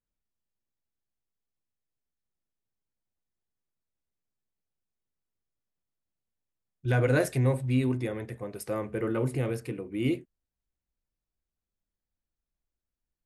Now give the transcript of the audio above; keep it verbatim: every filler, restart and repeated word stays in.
La verdad es que no vi últimamente cuánto estaban, pero la última vez que lo vi,